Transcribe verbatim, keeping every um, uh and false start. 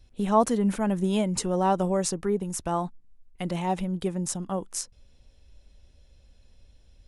He halted in front of the inn to allow the horse a breathing spell, and to have him given some oats.